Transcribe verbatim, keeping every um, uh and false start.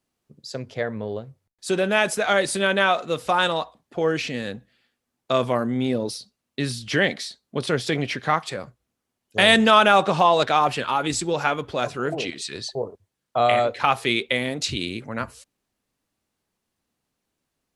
some caramel. So then that's the, all right. So now, now the final portion of our meals is drinks. What's our signature cocktail? Right. And non-alcoholic option. Obviously, we'll have a plethora of, of juices, of uh, and coffee and tea. We're not